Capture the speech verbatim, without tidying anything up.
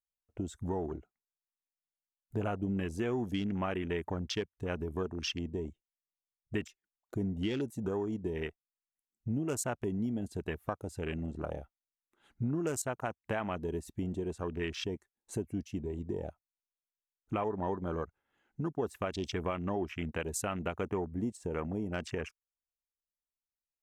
quo-ul. De la Dumnezeu vin marile concepte, adevăruri și idei. Deci, când El îți dă o idee, nu lăsa pe nimeni să te facă să renunți la ea. Nu lăsa ca teama de respingere sau de eșec să-ți ucide ideea. La urma urmelor, nu poți face ceva nou și interesant dacă te obligi să rămâi în aceeași